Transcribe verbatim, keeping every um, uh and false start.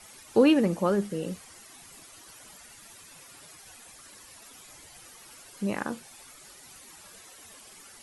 or even in quality. Yeah.